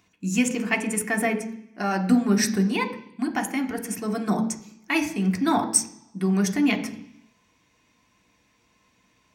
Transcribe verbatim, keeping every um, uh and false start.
Если вы хотите сказать э, «думаю, что нет», мы поставим просто слово not. I think not. Думаю, что нет.